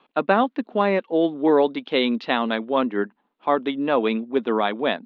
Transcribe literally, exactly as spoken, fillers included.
About the quiet old world decaying town I wandered, hardly knowing whither I went.